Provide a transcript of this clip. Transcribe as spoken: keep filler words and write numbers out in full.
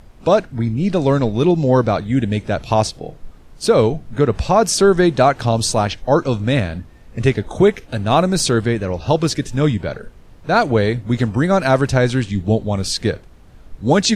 But we need to learn a little more about you to make that possible. So go to podsurvey.com slash art of man and take a quick anonymous survey that will help us get to know you better. That way we can bring on advertisers you won't want to skip. Once you